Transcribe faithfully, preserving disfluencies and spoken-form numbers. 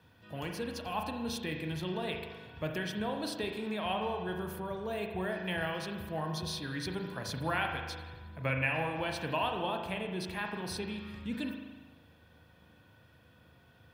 points that it's often mistaken as a lake, but there's no mistaking the Ottawa River for a lake where it narrows and forms a series of impressive rapids. About an hour west of Ottawa, Canada's capital city, you can